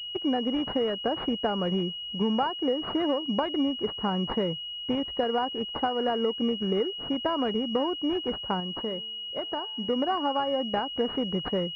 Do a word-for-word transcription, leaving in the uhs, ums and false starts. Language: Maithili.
एक नगरी छै एतऽ सीतामढ़ी, घुमबाक लेल सेहो बड नीक स्थान छै। तीर्थ करबाक इच्छा वाला लोकनिक लेल सीतामढ़ी बहुत नीक स्थान छै। एतऽ डुमरा हवाई अड्डा प्रसिद्ध छै।